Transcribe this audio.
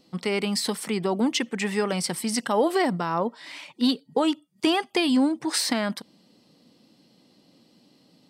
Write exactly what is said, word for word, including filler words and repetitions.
terem sofrido algum tipo de violência física ou verbal e oitenta e um por cento